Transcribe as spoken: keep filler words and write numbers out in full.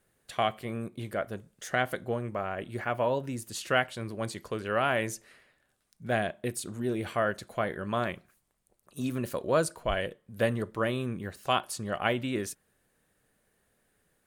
talking, you got the traffic going by, you have all these distractions once you close your eyes that it's really hard to quiet your mind. Even if it was quiet, then your brain, your thoughts and your ideas,